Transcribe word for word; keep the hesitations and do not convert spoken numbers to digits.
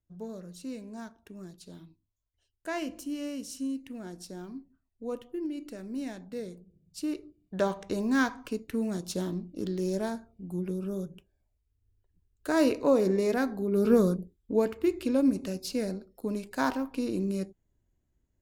laboro ci ingak tung acam ka itye icingi tung acam wot pi mita mia adek ci dok ingak ki tung acam ilira gulu road ka i-o ilira gulu road wot pi kilomita acel kun ikato ki inget